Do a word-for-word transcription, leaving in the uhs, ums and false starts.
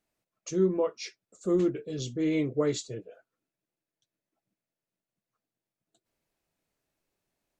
Too much food is being wasted.